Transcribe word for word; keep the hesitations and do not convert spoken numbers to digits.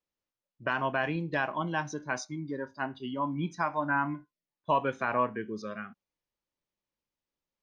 بنابراین در آن لحظه تصمیم گرفتم که یا می توانم پا به فرار بگذارم